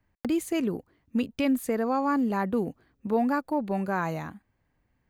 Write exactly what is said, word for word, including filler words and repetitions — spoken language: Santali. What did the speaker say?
ᱟᱨᱤᱥᱮᱞᱩ, ᱢᱤᱫᱴᱟᱝ ᱥᱮᱨᱣᱟᱣᱟᱱ ᱞᱟᱹᱰᱩ ᱵᱚᱸᱜᱟ ᱠᱚ ᱵᱚᱸᱜᱟ ᱟᱭᱟ ᱾